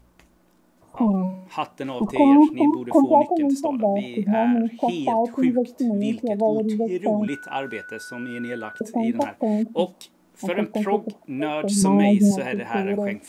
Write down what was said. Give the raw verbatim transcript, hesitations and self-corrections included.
Ja, hatten av till er, ni borde få nyckeln till staden. Det är helt sjukt vilket otroligt arbete som är nedlagt i den här. Och för en proggnörd som mig så är det här en skänk